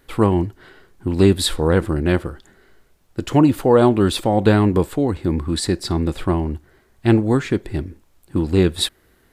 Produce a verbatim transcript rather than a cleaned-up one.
throne, who lives forever and ever. The twenty-four elders fall down before him who sits on the throne, and worship him who lives